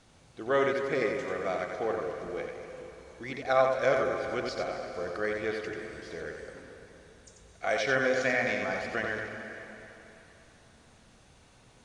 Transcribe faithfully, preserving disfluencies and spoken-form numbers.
The road is paved for about a quarter of the way. Read Alf Evers' Woodstock for a great history of this area. I sure miss Annie, my Springer.